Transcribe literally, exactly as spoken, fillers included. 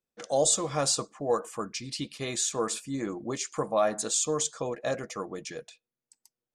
It also has support for G T K Source View, which provides a source code editor widget.